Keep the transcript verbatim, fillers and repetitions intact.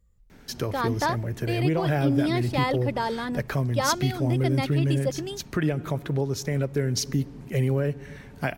Still feel the same way today. We don't have that many people that come and speak longer than three minutes. It's pretty uncomfortable to stand up there and speak anyway. I,